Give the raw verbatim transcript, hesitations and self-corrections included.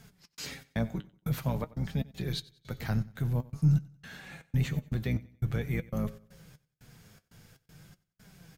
Ja gut, Frau Wagenknecht ist bekannt geworden, nicht unbedingt über ihre